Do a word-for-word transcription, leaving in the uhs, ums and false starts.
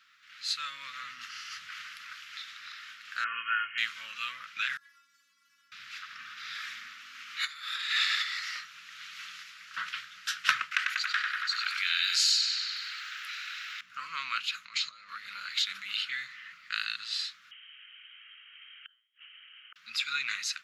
So, um, had a little bit of B-roll there. So, guys, I don't know much how much longer we're gonna actually be here, because it's really nice.